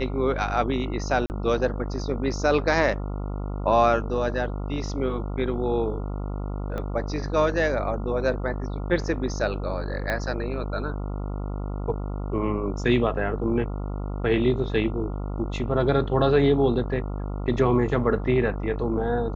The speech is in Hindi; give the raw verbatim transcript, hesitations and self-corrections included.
कि वो अभी इस साल दो हज़ार पच्चीस में बीस साल का है और दो हज़ार तीस में फिर वो पच्चीस का हो जाएगा और दो हज़ार पैंतीस में फिर से बीस साल का हो जाएगा। ऐसा नहीं होता ना। हम्म, सही बात है यार, तुमने पहली तो सही पूछी, पर अगर थोड़ा सा ये बोल देते कि जो हमेशा बढ़ती ही रहती है, तो मैं